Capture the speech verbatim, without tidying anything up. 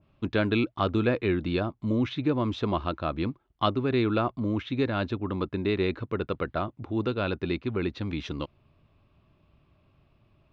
നൂറ്റാണ്ടിൽ അതുല എഴുതിയ മൂഷികവംശമഹാകാവ്യം അതുവരെയുള്ള മൂഷിക രാജകുടുംബത്തിന്റെ രേഖപ്പെടുത്തപ്പെട്ട ഭൂതകാലത്തിലേക്ക് വെളിച്ചം വീശുന്നു.